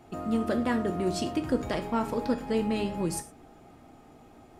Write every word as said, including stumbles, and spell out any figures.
nhưng vẫn đang được điều trị tích cực tại khoa phẫu thuật gây mê hồi sức.